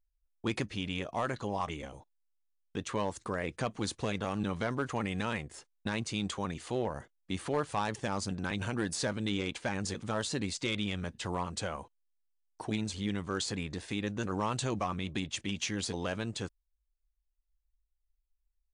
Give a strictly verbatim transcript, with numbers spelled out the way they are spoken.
Wikipedia article audio. The twelfth Grey Cup was played on November twenty-ninth, nineteen twenty-four, before five thousand nine hundred seventy-eight fans at Varsity Stadium at Toronto. Queen's University defeated the Toronto Bommy Beach Beachers eleven to